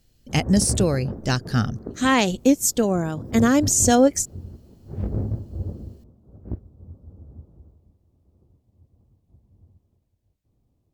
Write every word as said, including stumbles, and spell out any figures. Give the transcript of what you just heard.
Aetna Story dot com. Hi, it's Doro, and I'm so excited.